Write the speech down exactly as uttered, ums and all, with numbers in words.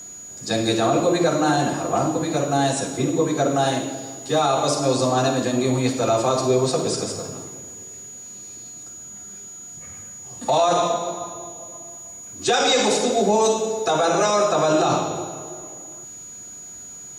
जंग जमल को भी करना है, नहरवान को भी करना है, सफीन को भी करना है, क्या आपस में उस ज़माने में जंगें हुई, इख्तलाफात हुए, वो सब डिस्कस करना। और जब ये गुफ्तगू हो तबर्रा और तवल्ला,